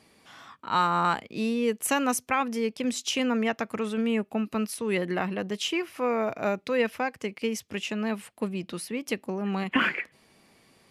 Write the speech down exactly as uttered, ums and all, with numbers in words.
А, і це насправді якимсь чином, я так розумію, компенсує для глядачів е, той ефект, який спричинив ковід у світі, коли ми Так.